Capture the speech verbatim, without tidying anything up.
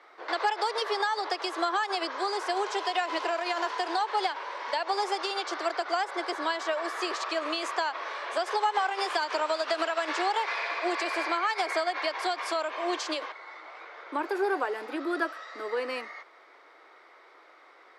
Напередодні фіналу такі змагання відбулися у чотирьох мікрорайонах Тернополя, де були задіяні четвертокласники з майже усіх шкіл міста. За словами організатора Володимира Ванчури, участь у змаганнях взяли п'ятсот сорок учнів. Марта Журавель, Андрій Будак. Новини.